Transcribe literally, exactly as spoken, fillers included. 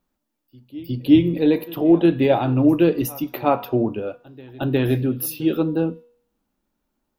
Die Gegenelektrode der Anode ist die Kathode. An der reduzierende